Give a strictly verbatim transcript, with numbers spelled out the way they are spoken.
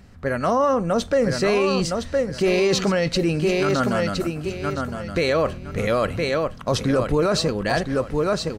Pero no, no os penséis, no, no os penséis que es como en el chiringuito, no, no, no, no, no, no, no, no, no, peor, peor, peor. Os lo puedo asegurar, lo puedo asegurar.